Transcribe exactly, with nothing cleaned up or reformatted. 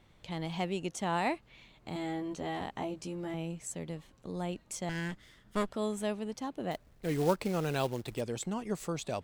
kind of heavy guitar, and uh, I do my sort of light uh, vocals over the top of it. Now, you're working on an album together. It's not your first album.